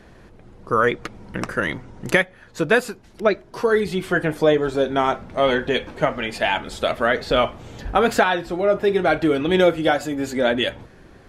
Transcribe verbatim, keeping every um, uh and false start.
grape, and cream. Okay, so that's like crazy freaking flavors that not other dip companies have and stuff, right? So I'm excited. So what I'm thinking about doing, let me know if you guys think this is a good idea.